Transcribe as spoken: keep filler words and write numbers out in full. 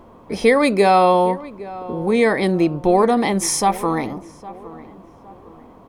Here we go. Here we go. We are in the boredom and suffering.